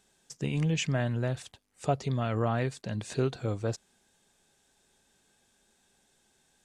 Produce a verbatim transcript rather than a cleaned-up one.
As the Englishman left, Fatima arrived and filled her vessel.